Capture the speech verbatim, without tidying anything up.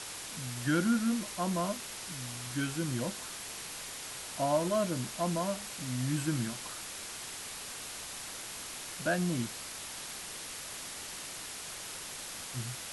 Görürüm ama gözüm yok. Ağlarım ama yüzüm yok. Ben neyim?